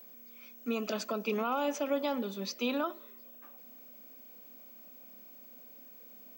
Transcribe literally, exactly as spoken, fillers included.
Mientras continuaba desarrollando su estilo,